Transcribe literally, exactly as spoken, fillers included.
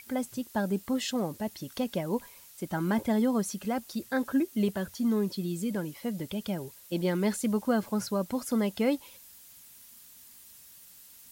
plastique par des pochons en papier cacao. C'est un matériau recyclable qui inclut les parties non utilisées dans les fèves de cacao. Eh bien, merci beaucoup à François pour son accueil.